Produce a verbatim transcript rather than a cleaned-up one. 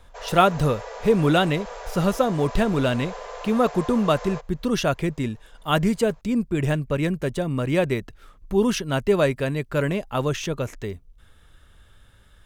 श्राद्ध हे मुलाने, सहसा मोठ्या मुलाने किंवा कुटुंबातील पितृशाखेतील आधीच्या तीन पिढ्यांपर्यंतच्या मर्यादेत पुरुष नातेवाईकाने करणे आवश्यक असते.